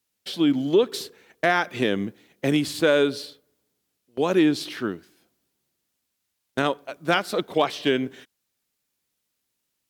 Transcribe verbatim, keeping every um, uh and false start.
actually looks at him and he says, what is truth? Now, that's a question